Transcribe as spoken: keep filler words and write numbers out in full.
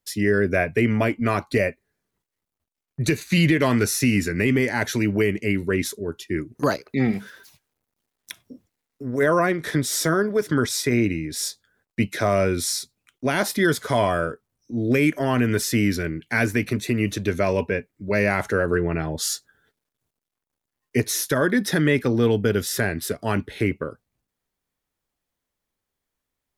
year that they might not get defeated on the season. They may actually win a race or two. Right. Mm. Where I'm concerned with Mercedes, because last year's car, late on in the season, as they continued to develop it way after everyone else, it started to make a little bit of sense on paper.